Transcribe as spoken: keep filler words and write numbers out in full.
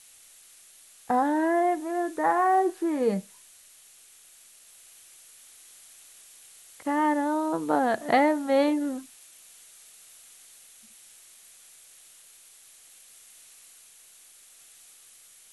Ah, é verdade! Caramba, é mesmo.